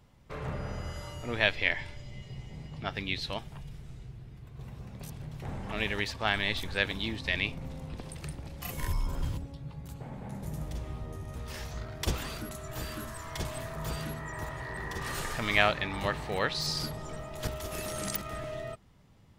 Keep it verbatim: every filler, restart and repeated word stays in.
What do we have here? Nothing useful. I don't need to resupply ammunition because I haven't used any. They're coming out in more force.